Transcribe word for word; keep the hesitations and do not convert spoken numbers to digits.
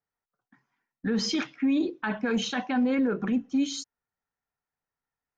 Le circuit accueille chaque année le British St.